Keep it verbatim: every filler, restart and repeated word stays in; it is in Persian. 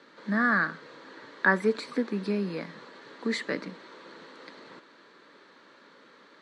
نه، قضیه چیز دیگه ایه. گوش بدین.